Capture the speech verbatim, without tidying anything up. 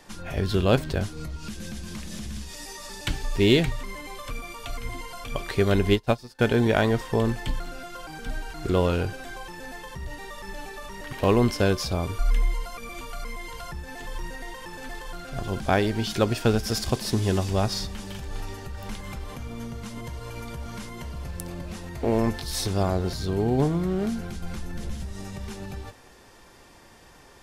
Hä, wieso läuft der? W? Okay, meine W-Taste ist gerade irgendwie eingefroren. Lol. Lol und seltsam. Ja, wobei, ich glaube, ich versetze es trotzdem hier noch was. Und zwar so.